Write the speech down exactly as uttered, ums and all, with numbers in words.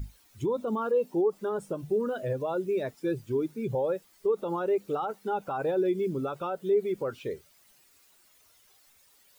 જો તમારે કોર્ટના સંપૂર્ણ અહેવાલની એક્સેસ જોઈતી હોય તો તમારે ક્લાર્કના કાર્યાલયની મુલાકાત લેવી પડશે.